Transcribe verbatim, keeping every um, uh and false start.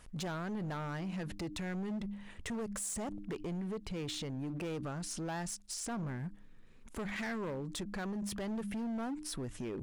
John and I have determined to accept the invitation you gave us last summer for Harold to come and spend a few months with you.